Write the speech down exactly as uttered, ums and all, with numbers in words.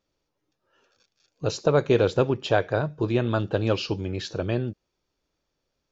Les tabaqueres de butxaca podien mantenir el subministrament